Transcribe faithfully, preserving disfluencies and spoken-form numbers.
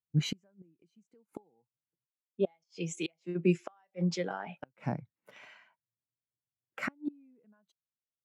Well, she's only, is she still four? Yeah, she's, yeah, she will be five in July. Okay. Can you